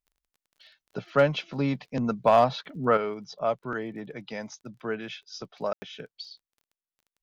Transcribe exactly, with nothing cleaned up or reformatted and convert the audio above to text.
The French fleet in the Basque Roads operated against the British supply ships.